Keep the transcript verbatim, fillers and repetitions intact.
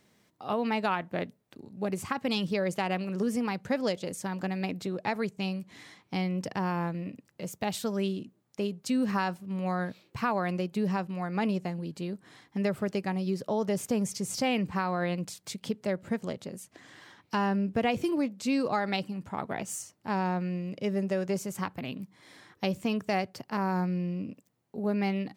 oh my God, but what is happening here is that I'm losing my privileges. So I'm going to make, do everything. And um, especially they do have more power and they do have more money than we do. And therefore they're going to use all these things to stay in power and to keep their privileges. Um, but I think we do are making progress, um, even though this is happening. I think that um, women